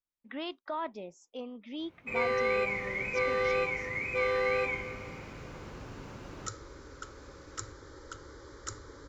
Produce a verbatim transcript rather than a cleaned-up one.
Great goddess in Greek multilingual inscriptions.